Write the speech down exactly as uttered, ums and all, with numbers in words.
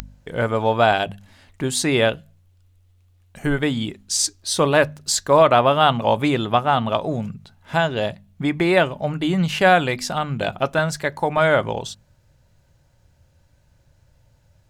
över vår värld. Du ser hur vi så lätt skadar varandra och vill varandra ont. Herre, vi ber om din kärleksande, att den ska komma över oss.